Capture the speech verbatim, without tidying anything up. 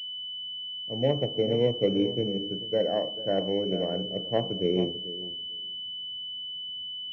A more sustainable solution is to spread out travel demand across the day.